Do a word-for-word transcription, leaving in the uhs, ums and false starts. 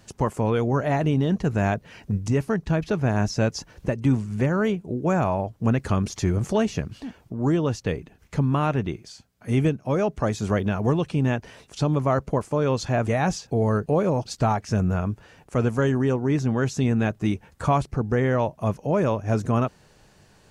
portfolio, we're adding into that different types of assets that do very well when it comes to inflation. Real estate, commodities, even oil prices right now. We're looking at some of our portfolios have gas or oil stocks in them for the very real reason we're seeing that the cost per barrel of oil has gone up.